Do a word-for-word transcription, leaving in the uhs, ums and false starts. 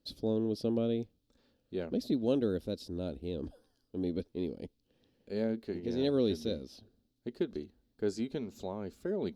flown with somebody. Yeah. Makes me wonder if that's not him. I mean, but anyway. Yeah, it could. Because yeah, he never really says. Be. It could be. Because you can fly fairly